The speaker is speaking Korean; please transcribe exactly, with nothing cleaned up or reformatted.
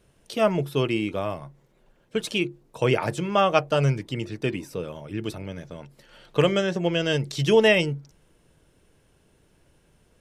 키한 목소리가 솔직히 거의 아줌마 같다는 느낌이 들 때도 있어요. 일부 장면에서. 그런 면에서 보면은 기존의